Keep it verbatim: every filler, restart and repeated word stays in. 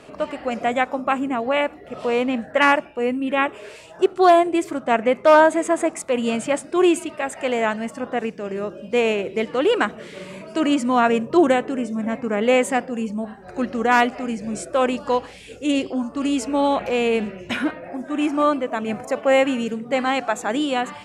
que cuenta ya con página web, que pueden entrar, pueden mirar y pueden disfrutar de todas esas experiencias turísticas que le da nuestro territorio de, del Tolima. Turismo aventura, turismo de naturaleza, turismo cultural, turismo histórico y un turismo, eh, un turismo donde también se puede vivir un tema de pasadías.